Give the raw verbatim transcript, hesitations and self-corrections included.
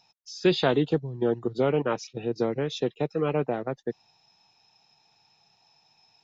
سه شریک بنیانگذار نسل هزاره شرکت مرا دعوت به